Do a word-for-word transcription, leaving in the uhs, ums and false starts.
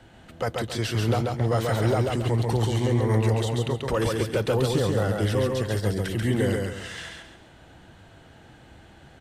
Pas toutes ces choses-là. On va faire la plus grande course du monde en endurance moto. Pour les spectateurs aussi, on a des gens qui restent dans les tribunes.